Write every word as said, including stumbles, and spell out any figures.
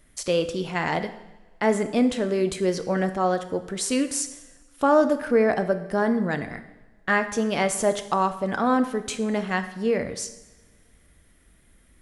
state he had, as an interlude to his ornithological pursuits, followed the career of a gun runner, acting as such off and on for two and a half years.